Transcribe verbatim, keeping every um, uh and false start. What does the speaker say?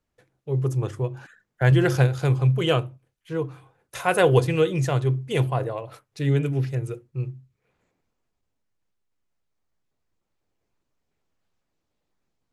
我也不怎么说，反正就是很很很不一样，就是他在我心中的印象就变化掉了，就因为那部片子。嗯